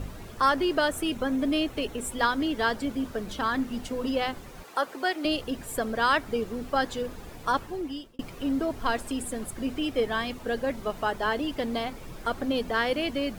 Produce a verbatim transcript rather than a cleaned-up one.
आदिवासी बंधने ते इस्लामी राज्य दी पन्छान गी छोड़ियै अकबर ने इक सम्राट दे रूपा च आपूं गी इक इंडो फारसी संस्कृति दे राहें प्रगट वफादारी कन्नै अपने दायरे दे